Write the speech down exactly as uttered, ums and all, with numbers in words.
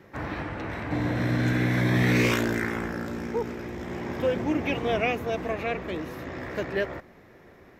В той бургерной разная прожарка есть, котлет.